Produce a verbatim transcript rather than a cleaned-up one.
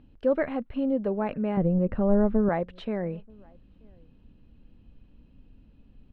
Gilbert had painted the white matting the color of a ripe cherry.